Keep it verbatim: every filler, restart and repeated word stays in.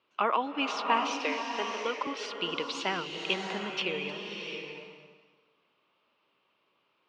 are always faster than the local speed of sound in the material.